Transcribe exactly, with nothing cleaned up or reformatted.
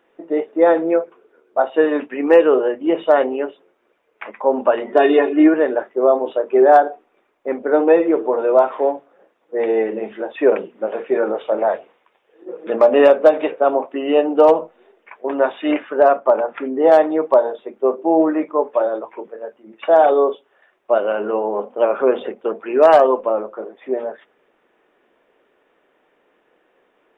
Este año va a ser el primero de diez años con paritarias libres en las que vamos a quedar en promedio por debajo de la inflación, me refiero a los salarios. De manera tal que estamos pidiendo una cifra para fin de año, para el sector público, para los cooperativizados, para los trabajadores del sector privado, para los que reciben